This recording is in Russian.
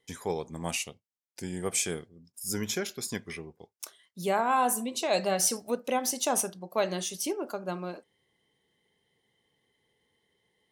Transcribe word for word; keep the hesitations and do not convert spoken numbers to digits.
Очень холодно, Маша. Ты вообще замечаешь, что снег уже выпал? Я замечаю, да, се вот прям сейчас это буквально ощутила, когда мы